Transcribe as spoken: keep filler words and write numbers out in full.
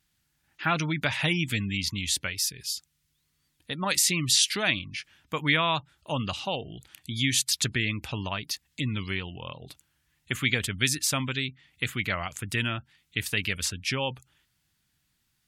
How do we behave in these new spaces? It might seem strange, but we are, on the whole, used to being polite in the real world. If we go to visit somebody, if we go out for dinner, if they give us a job,